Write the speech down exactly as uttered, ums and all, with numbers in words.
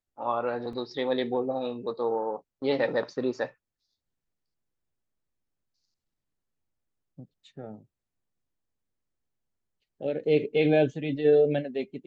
और जो दूसरी वाली बोल रहा हूँ वो तो ये है, वेब सीरीज है। अच्छा। और एक एक वेब सीरीज मैंने देखी थी,